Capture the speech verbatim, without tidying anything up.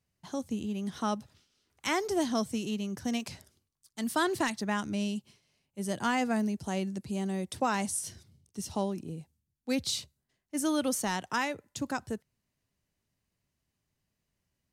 Healthy Eating Hub and the Healthy Eating Clinic. And fun fact about me is that I have only played the piano twice this whole year, which is a little sad. I took up the